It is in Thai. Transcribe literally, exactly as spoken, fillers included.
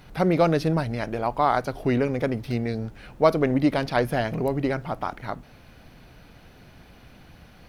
ถ้ามีก้อนเนื้อชิ้นใหม่เนี่ยเดี๋ยวเราก็อาจจะคุยเรื่องนั้นกันอีกทีนึงว่าจะเป็นวิธีการฉายแสงหรือว่าวิธีการผ่าตัดครับ